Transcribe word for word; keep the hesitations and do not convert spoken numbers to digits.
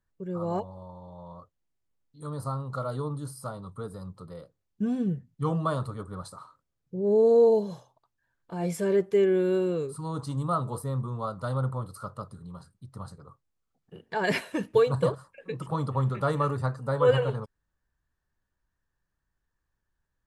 これあは？のー嫁さんからよんじゅっさいのプレゼントでうん。よんまん円の時計をくれました。おー、愛されてる。そのうちにまんごせんえんぶんは大丸ポイント使ったっていうふうに言いまし言ってましたけど。あ、ポイント。いや、ポイント、ポイント、大丸ひゃく、大丸百貨店のもうでも